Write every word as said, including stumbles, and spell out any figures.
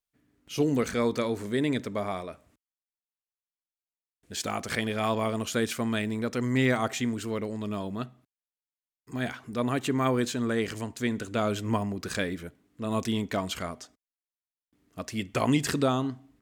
zonder grote overwinningen te behalen. De Staten-Generaal waren nog steeds van mening dat er meer actie moest worden ondernomen. Maar ja, dan had je Maurits een leger van twintigduizend man moeten geven. Dan had hij een kans gehad. Had hij het dan niet gedaan,